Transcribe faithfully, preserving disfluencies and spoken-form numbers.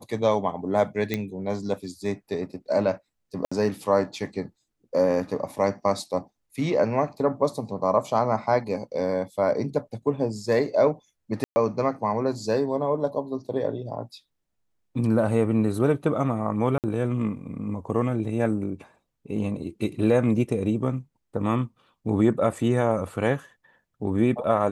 كده ومعمول لها بريدنج ونازله في الزيت تتقلى، تبقى زي الفرايد تشيكن، آه تبقى فرايد باستا. في انواع كتير من الباستا انت ما تعرفش عنها حاجه، آه فانت بتاكلها ازاي او بتبقى قدامك معموله ازاي، وانا اقول لك افضل طريقه ليها عادي. لا، هي بالنسبة لي بتبقى معمولة اللي هي المكرونة اللي هي ال... يعني اللام دي تقريبا. تمام. وبيبقى فيها فراخ، وبيبقى